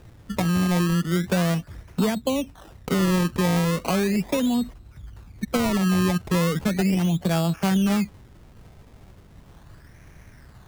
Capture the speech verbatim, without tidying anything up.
también el Instituto IAPEC, eh, que obedecemos todas las medidas que ya teníamos trabajando